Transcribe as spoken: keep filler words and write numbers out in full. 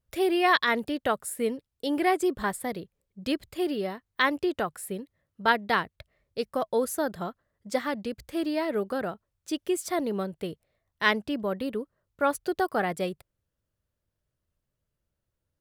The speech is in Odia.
ଡିଫଥେରିଆ ଆଣ୍ଟିଟକ୍ସିନ୍ ଇଂରାଜୀ ଭାଷାରେ ଡିଫଥେରିଆ ଆଣ୍ଟିଟକ୍ସିନ୍ ବା ଡାଟ୍ ଏକ ଔଷଧ ଯାହା ଡିଫଥେରିଆ ରୋଗର ଚିକିତ୍ସା ନିମନ୍ତେ ଆଣ୍ଟିବଡିରୁ ପ୍ରସ୍ତୁତ କରାଯାଇଥାଏ ।